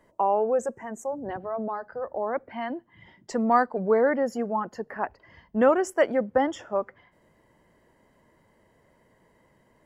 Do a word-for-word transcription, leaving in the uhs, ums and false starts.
Always a pencil, never a marker or a pen, to mark where it is you want to cut. Notice that your bench hook